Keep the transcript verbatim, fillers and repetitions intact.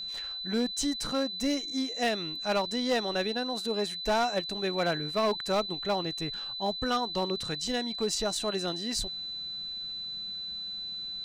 Le titre D I M. Alors D I M, on avait une annonce de résultats, elle tombait voilà le vingt octobre, donc là on était en plein dans notre dynamique haussière sur les indices.